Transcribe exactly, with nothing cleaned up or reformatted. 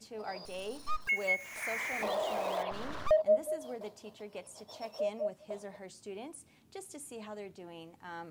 to our day with social emotional learning, and this is where the teacher gets to check in with his or her students just to see how they're doing. Um,